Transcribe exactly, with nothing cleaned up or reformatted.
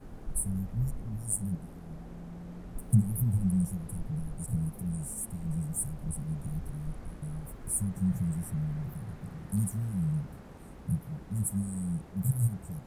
So what was the, you know, oftentimes we sort of talk about these kind of three stages or cycles that we go through of seeking, transitioning, and developing. And it's really unique. Like, it's really, we kind of have like